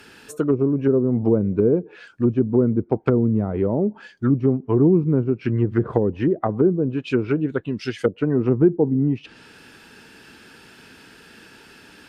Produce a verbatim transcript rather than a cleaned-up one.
Z tego, że ludzie robią błędy, ludzie błędy popełniają, ludziom różne rzeczy nie wychodzi, a wy będziecie żyli w takim przeświadczeniu, że wy powinniście